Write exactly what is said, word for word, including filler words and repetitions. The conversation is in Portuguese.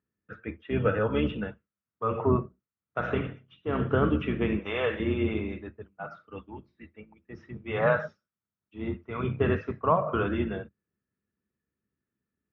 perspectiva, realmente, né? O banco está sempre tentando te vender ali determinados produtos e tem muito esse viés de ter um interesse próprio ali, né?